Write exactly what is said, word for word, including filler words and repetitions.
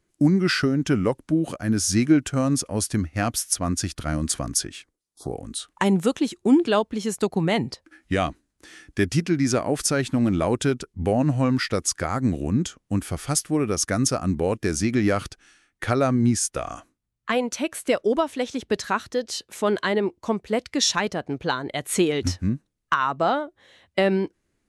ungeschönte Logbuch eines Segelturns aus dem Herbst zweitausenddreiundzwanzig vor uns. Ein wirklich unglaubliches Dokument. Ja. Der Titel dieser Aufzeichnungen lautet Bornholm statt Skagenrund und verfasst wurde das Ganze an Bord der Segelyacht Kalamista. Ein Text, der oberflächlich betrachtet von einem komplett gescheiterten Plan erzählt. Mhm. Aber ähm,